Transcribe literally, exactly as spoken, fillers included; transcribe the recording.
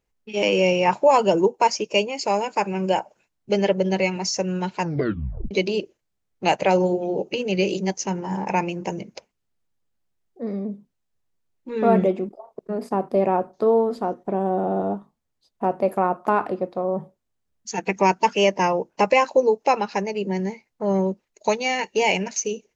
Iya, iya, iya. Aku agak lupa sih. Kayaknya soalnya karena nggak bener-bener yang mesen makan. Jadi nggak terlalu ini deh ingat sama Raminten itu. Hmm. Oh, ada Hmm. juga sate ratu, sate sate kelata gitu. Sate kelatak ya tahu. Tapi aku lupa makannya di mana. Oh, pokoknya ya enak sih.